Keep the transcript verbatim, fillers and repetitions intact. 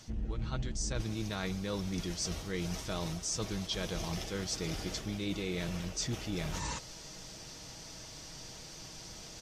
one hundred seventy-nine millimeters of rain fell in southern Jeddah on Thursday between eight A M and two P M